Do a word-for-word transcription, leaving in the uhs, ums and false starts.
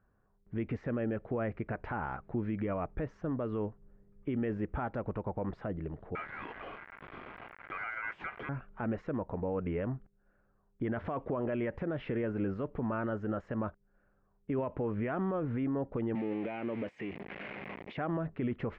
vikisema imekuwa ikikataa kuvigawa pesa ambazo imezipata kutoka kwa msajili mkuu. Amesema kwamba O D M inafaa kuangalia tena sheria zilizopo, maana zinasema iwapo vyama vimo kwenye muungano, basi chama kilicho